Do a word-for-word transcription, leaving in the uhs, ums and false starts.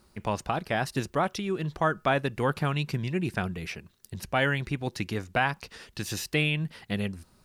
Saint Paul's Podcast is brought to you in part by the Door County Community Foundation, inspiring people to give back, to sustain, and advance